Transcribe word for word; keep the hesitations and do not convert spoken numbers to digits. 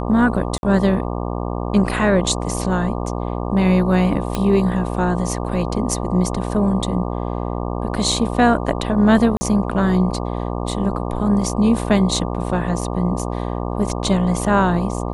Margaret rather encouraged the slight, merry way of viewing her father's acquaintance with Mister Thornton, because she felt that her mother was inclined to look upon this new friendship of her husband's with jealous eyes,